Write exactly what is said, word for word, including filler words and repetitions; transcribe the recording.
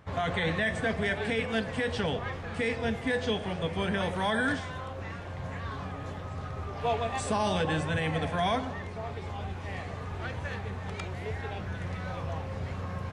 Okay, next up we have Caitlin Kitchell. Caitlin Kitchell from the Foothill Froggers. Solid is the name of the frog.